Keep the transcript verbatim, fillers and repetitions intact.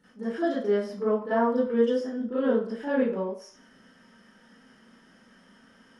The fugitives broke down the bridges and burned the ferryboats.